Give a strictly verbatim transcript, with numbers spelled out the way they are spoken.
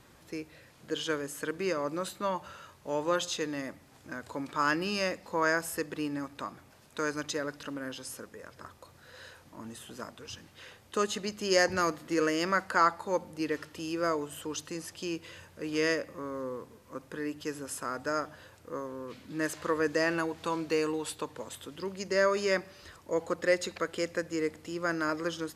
države Srbije, odnosno ovlašćene kompanije koja se brine o tome. To je znači Elektromreža Srbije, ali tako? Oni su zaduženi. To će biti jedna od dilema kako direktiva u suštinski je otprilike za sada nesprovedena u tom delu u sto posto. Drugi deo je oko trećeg paketa direktiva nadležnosti